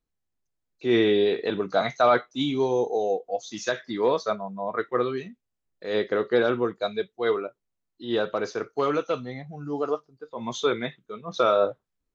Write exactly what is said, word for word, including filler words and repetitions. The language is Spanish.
que el volcán estaba activo o, o si se activó, o sea, no, no recuerdo bien. Eh, creo que era el volcán de Puebla. Y al parecer Puebla también es un lugar bastante famoso de México, ¿no? O sea,